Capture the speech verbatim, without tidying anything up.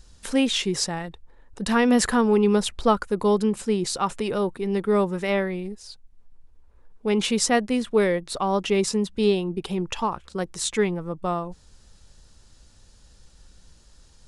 "Fleece," she said, "the time has come when you must pluck the golden fleece off the oak in the grove of Ares." When she said these words, all Jason's being became taut like the string of a bow.